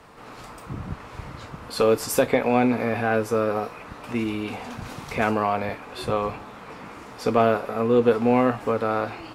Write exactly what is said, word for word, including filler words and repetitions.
So it's the second one. It has uh, the camera on it, so it's about a, a little bit more, but uh,